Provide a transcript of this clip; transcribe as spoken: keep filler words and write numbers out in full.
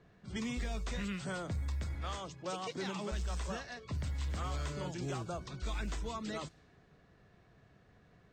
Fini. Ok, ok. Non, je pourrais rappeler même pas jusqu'à ça. Hein, d'une garde. Encore une fois, mec.